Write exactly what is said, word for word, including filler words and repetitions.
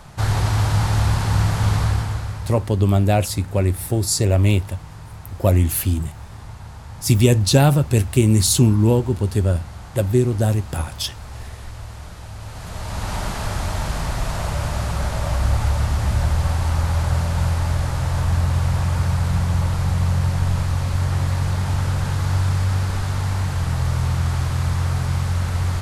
Troppo domandarsi quale fosse la meta, quale il fine. Si viaggiava perché in nessun luogo poteva davvero dare pace.